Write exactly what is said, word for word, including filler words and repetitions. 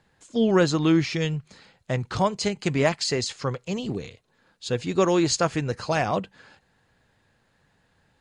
full resolution, and content can be accessed from anywhere. So if you've got all your stuff in the cloud,